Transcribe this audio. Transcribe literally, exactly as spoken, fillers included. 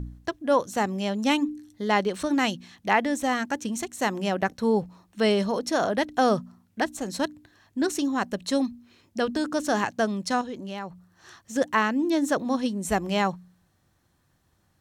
tốc độ giảm nghèo nhanh là địa phương này đã đưa ra các chính sách giảm nghèo đặc thù về hỗ trợ đất ở, đất sản xuất, nước sinh hoạt tập trung, đầu tư cơ sở hạ tầng cho huyện nghèo, dự án nhân rộng mô hình giảm nghèo.